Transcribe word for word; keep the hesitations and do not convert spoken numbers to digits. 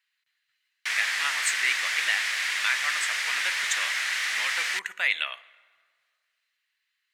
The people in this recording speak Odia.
କାହ୍ନୁଆ ହସିଦେଇ କହିଲା, ମା' କ'ଣ ସପନ ଦେଖୁଛ? ନୋଟ କୋଉଠୁ ପାଇଲ?